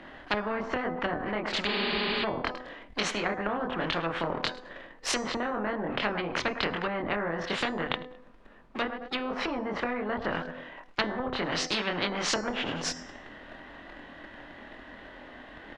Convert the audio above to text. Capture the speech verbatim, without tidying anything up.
I've always said that next to being a fault is the acknowledgement of a fault, since no amendment can be expected where an error is defended. But you will see in this very letter, and haughtiness even in his submissions,